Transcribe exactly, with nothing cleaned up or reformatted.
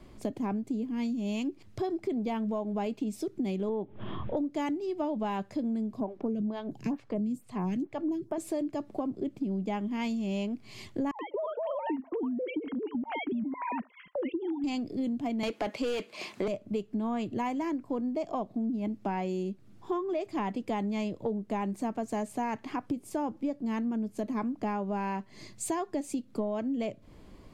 สถานที่หายแห้งเพิ่มขึ้นอย่างว่องไวที่สุดในโลกองค์การนี้เว้าว่าครึ่งหนึ่งของพลเมืองอัฟกานิสถานกำลังเผชิญกับความอึดหิวอย่างหายแห้งและแห่งอื่นภายในประเทศและเด็กน้อยหลายล้านคนได้ออกโรงเรียนไปห้องเลขาธิการใหญ่องค์การสหประชาชาติรับผิดชอบเวียกงานมนุษยธรรมกล่าวว่าชาวกสิกรและ